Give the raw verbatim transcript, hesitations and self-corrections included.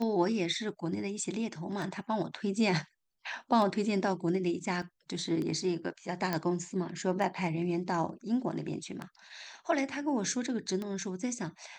我也是国内的一些猎头嘛，他帮我推荐，帮我推荐到国内的一家，就是也是一个比较大的公司嘛，说外派人员到英国那边去嘛。后来他跟我说这个职能的时候，我在想，